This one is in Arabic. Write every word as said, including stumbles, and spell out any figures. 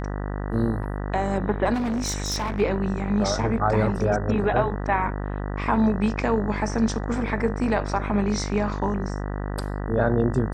إمم. آآ بس أنا ما ليش في الشعبي أوي، يعني آه، الشعبي بتاع بتعيّطي يعني الليسي بقى وكده؟ وبتاع حمو بيكا وحسن شاكوش والحاجات دي لأ، بصراحة ما ليش فيها خالص. يعني أنتِ